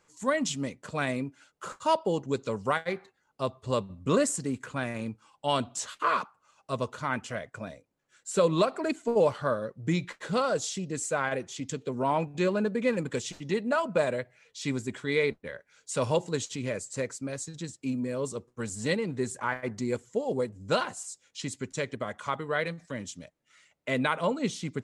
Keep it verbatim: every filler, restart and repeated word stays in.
infringement claim coupled with the right of publicity claim on top of a contract claim. So luckily for her, because she decided she took the wrong deal in the beginning because she didn't know better, she was the creator. So hopefully she has text messages, emails of presenting this idea forward. Thus, she's protected by copyright infringement. And not only is she